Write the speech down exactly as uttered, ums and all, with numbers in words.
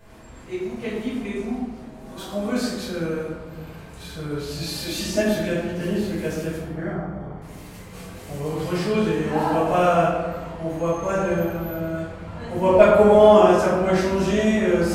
Et vous, quelle vie voulez-vous? Ce qu'on veut, c'est que ce, ce, ce, ce système, ce capitalisme se casse la figure. On veut autre chose et on voit pas, on voit pas de, on voit pas comment ça pourrait changer.